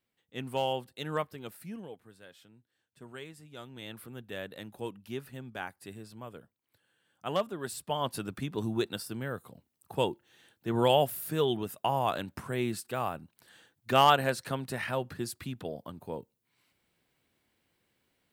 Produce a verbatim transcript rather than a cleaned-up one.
involved interrupting a funeral procession to raise a young man from the dead and, quote, give him back to his mother. I love the response of the people who witnessed the miracle. Quote, they were all filled with awe and praised God. God has come to help his people, unquote.